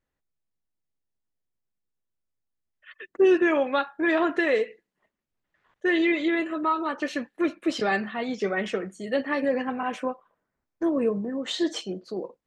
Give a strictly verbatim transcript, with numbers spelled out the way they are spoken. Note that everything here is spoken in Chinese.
对对对，我妈然后对对，因为因为他妈妈就是不不喜欢他一直玩手机，但他就跟他妈说：“那我有没有事情做？”